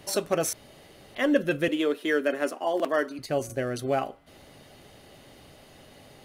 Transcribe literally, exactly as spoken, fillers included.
also put a end of the video here that has all of our details there as well.